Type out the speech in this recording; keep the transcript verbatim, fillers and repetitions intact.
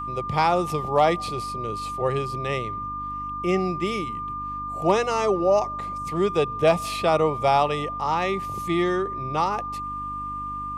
in the paths of righteousness for his name. Indeed, when I walk through the death shadow valley, I fear not